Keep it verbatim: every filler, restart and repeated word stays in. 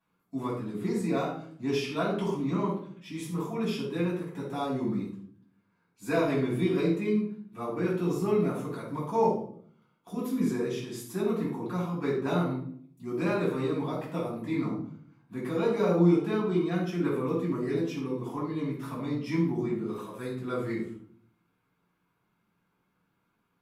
ובטלוויזיה יש שלל תוכניות שישמחו לשדר את הקטטה היומית. זה הרי מביא רייטינג והרבה יותר זול מהפקת מקור. חוץ מזה שסצנות עם כל כך הרבה דם יודע לביים רק טרנטינו, וכרגע הוא יותר בעניין של לבלות עם הילד שלו בכל מיני מתחמי ג'ימבורי ברחבי תל אביב.